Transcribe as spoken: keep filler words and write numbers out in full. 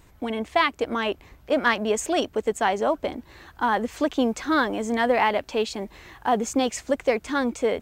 when in fact it might, it might be asleep with its eyes open. Uh, the flicking tongue is another adaptation. Uh, the snakes flick their tongue to,